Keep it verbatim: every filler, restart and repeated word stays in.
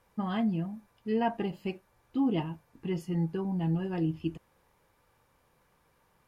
Ese mismo año, la prefectura presentó una nueva licitación.